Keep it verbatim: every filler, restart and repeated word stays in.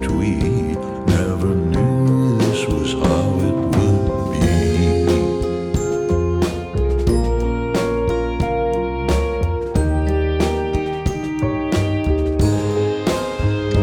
We never knew this was how it would be.